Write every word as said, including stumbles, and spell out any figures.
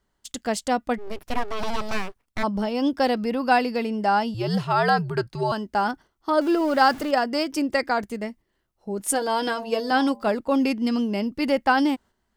ಅಷ್ಟ್ ಕಷ್ಟಪಟ್ ಬಿತ್ತಿರೋ ಬೆಳೆಯೆಲ್ಲ ಆ ಭಯಂಕರ ಬಿರುಗಾಳಿಗಳಿಂದ ಎಲ್ಲ್ ಹಾಳಾಗ್ಬಿಡತ್ವೋ ಅಂತ ಹಗ್ಲೂ ರಾತ್ರಿ ಅದೇ ಚಿಂತೆ ಕಾಡ್ತಿದೆ. ಹೋದ್ಸಲ ನಾವ್ ಎಲ್ಲನೂ ಕಳ್ಕೊಂಡಿದ್ದು ನಿಮ್ಗ್ ನೆನ್ಪಿದೆ ತಾನೇ?